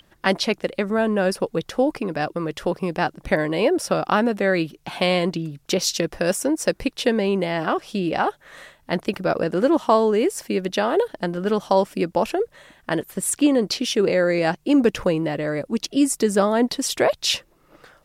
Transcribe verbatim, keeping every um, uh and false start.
and check that everyone knows what we're talking about when we're talking about the perineum. So I'm a very handy gesture person. So picture me now here and think about where the little hole is for your vagina and the little hole for your bottom. And it's the skin and tissue area in between that area, which is designed to stretch.